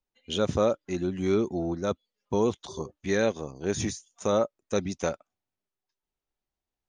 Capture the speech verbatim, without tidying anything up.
Jaffa est le lieu où l'apôtre Pierre ressuscita Tabitha.